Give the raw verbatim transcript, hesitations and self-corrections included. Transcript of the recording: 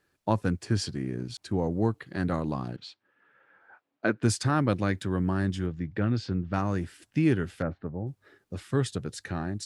authenticity is to our work and our lives. At this time, I'd like to remind you of the Gunnison Valley Theater Festival, the first of its kind,